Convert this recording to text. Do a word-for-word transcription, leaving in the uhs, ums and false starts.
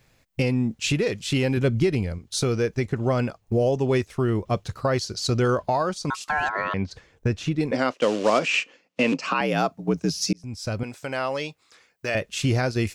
And she did. She ended up getting him so that they could run all the way through up to Crisis. So there are some storylines that she didn't have to rush and tie up with the season seven finale, that she has a